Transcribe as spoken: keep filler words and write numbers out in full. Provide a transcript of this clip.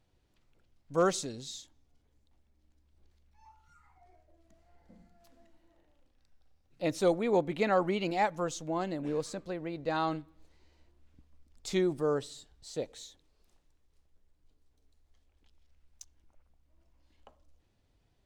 verses And so we will begin our reading at verse one, and we will simply read down to verse six.